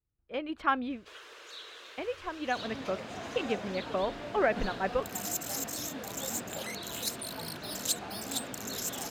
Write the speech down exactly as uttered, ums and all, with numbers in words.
anytime you, anytime you don't want to cook, you can give me a call or open up my book.